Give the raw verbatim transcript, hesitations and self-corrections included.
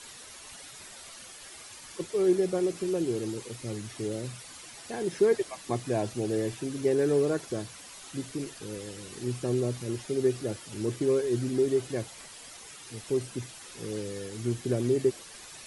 Öyle ben hatırlamıyorum o, o tarz bir şey ya. Yani şöyle bakmak lazım olaya. Şimdi genel olarak da bütün e, insanlar hani şunu bekler. Motive edilmeyi bekler. E, pozitif e, dürtülenmeyi bekler.